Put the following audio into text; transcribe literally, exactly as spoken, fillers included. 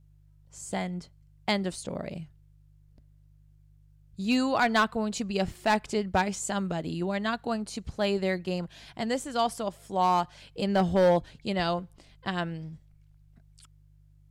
Send. End of story. You are not going to be affected by somebody. You are not going to play their game. And this is also a flaw in the whole, you know, um,